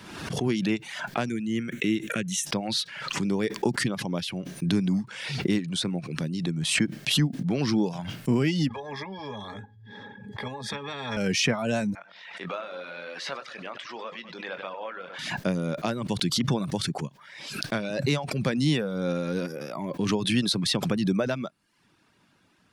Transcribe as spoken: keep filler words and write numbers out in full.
Pro, il est anonyme et à distance. Vous n'aurez aucune information de nous. Et nous sommes en compagnie de Monsieur Piou. Bonjour. Oui, bonjour. Comment ça va, euh, cher Alan ? Eh ben, euh, ça va très bien. Toujours ravi de donner la parole euh, à n'importe qui pour n'importe quoi. Euh, et en compagnie, euh, aujourd'hui, nous sommes aussi en compagnie de Madame